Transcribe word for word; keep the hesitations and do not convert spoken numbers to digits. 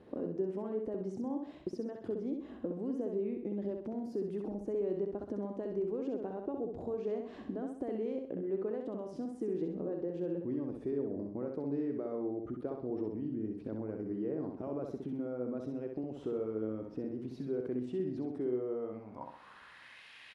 devant l'établissement. Ce mercredi, vous avez eu une réponse du conseil départemental des Vosges par rapport au projet d'installer le collège dans l'ancien C E G au Val d'Ajol. Oui, en effet, on, on l'attendait bah, au plus tard pour aujourd'hui, mais finalement elle est arrivée hier. Alors bah, c'est une, bah, c'est une réponse, euh, c'est difficile de la qualifier, disons que... Euh,